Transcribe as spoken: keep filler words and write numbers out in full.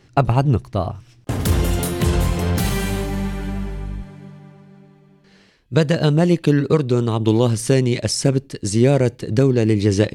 أبعد نقطة. بدأ ملك الأردن عبد الله الثاني السبت زيارة دولة للجزائر